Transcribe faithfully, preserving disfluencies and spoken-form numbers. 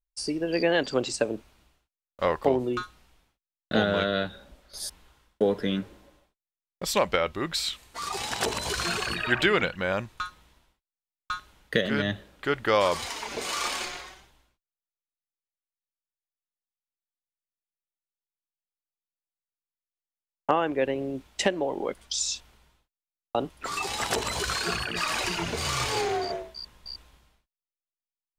See that again at twenty-seven. Oh, cool. Only. Uh, fourteen. That's not bad, Boogs. You're doing it, man. Getting good, there. Good gob. I'm getting ten more workers. Done.